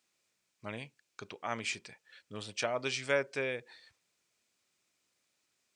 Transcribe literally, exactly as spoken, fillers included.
Нали? Като амишите. Не означава да живеете